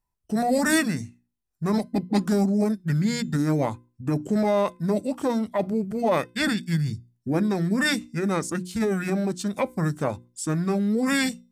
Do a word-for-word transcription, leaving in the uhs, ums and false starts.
kuma wuri ne na maɓuɓɓugan ruwan ɗumi da yawa da kuma nau'ukan abubuwa iri-iri. Wannan wuri yana tsakiyar yammacin Afirka, sannan wuri